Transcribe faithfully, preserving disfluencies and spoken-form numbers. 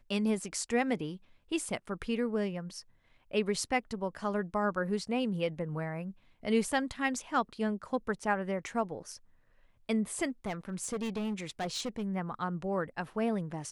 In his extremity, he sent for Peter Williams, a respectable colored barber whose name he had been wearing, and who sometimes helped young culprits out of their troubles, and sent them from city dangers by shipping them on board of whaling vessels.